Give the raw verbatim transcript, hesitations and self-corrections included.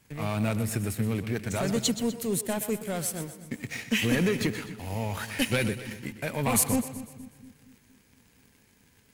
A nadam se da smo imali prijatan razgovor. Sljedeći put uz kafu i krosan. Gledajući, oh, gledaj, ovako.